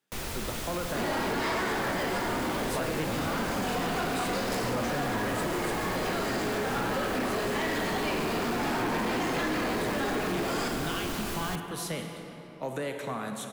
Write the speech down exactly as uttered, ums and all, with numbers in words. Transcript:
So the holodeck is like a ninety-five percent of their clients